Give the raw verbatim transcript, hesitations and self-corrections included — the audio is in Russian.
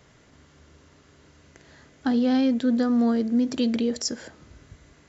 а я иду домой дмитрий гревцев